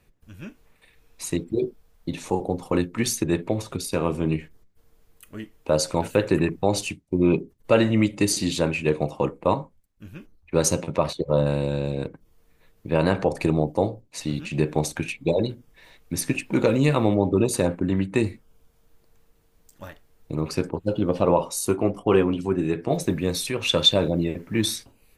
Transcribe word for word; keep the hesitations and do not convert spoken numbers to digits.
Mhm. c'est que il faut contrôler plus ses dépenses que ses revenus. Oui, Parce tout qu'en à fait. fait, les dépenses, tu peux pas les limiter si jamais tu les contrôles pas. Mhm. Tu vois, ça peut partir euh, vers n'importe quel montant si Mhm. tu dépenses ce que tu gagnes. Mais ce que tu peux gagner à un moment donné, c'est un peu limité. Ouais. Et donc, c'est pour ça qu'il va falloir se contrôler au niveau des dépenses et bien sûr chercher à gagner plus.